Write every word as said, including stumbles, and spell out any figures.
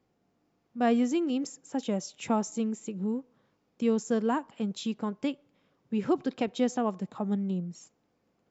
by using names such as Choor Singh Sidhu Teo Ser Luck and Chee Kong Tet we hope to capture some of the common names